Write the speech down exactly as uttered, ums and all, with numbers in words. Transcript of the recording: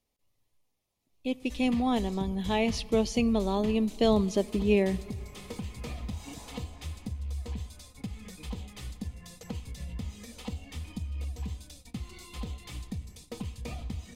It became one among the highest-grossing Malayalam films of the year.